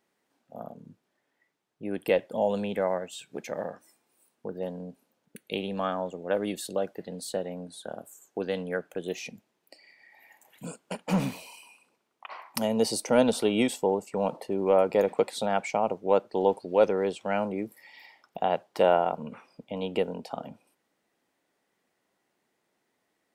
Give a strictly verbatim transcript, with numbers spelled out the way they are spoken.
um, you would get all the METARs which are within eighty miles or whatever you've selected in settings uh, within your position. And this is tremendously useful if you want to uh, get a quick snapshot of what the local weather is around you at um, any given time.